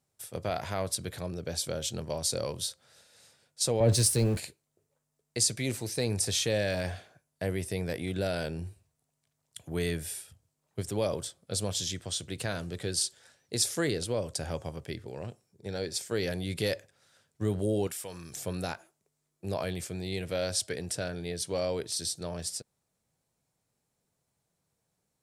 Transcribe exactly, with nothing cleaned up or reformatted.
about how to become the best version of ourselves. So I just think it's a beautiful thing to share everything that you learn with with the world as much as you possibly can, because it's free as well to help other people, right? You know, it's free, and you get reward from from that, not only from the universe but internally as well. It's just nice to